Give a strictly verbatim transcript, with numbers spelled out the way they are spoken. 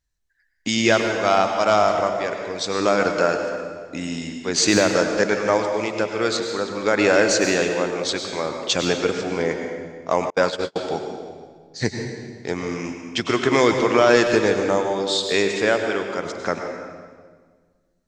Y arrugada para rapear con solo la verdad. Y pues sí, la verdad, tener una voz bonita, pero decir puras vulgaridades sería igual, no sé, como echarle perfume a un pedazo de popó. Em, yo creo que me voy por la de tener una voz eh, fea, pero can- can-